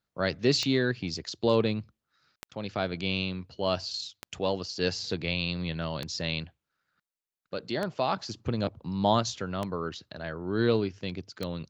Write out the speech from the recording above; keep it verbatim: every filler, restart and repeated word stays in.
right? This year, he's exploding, twenty-five a game plus twelve assists a game, you know, insane. But De'Aaron Fox is putting up monster numbers, and I really think it's going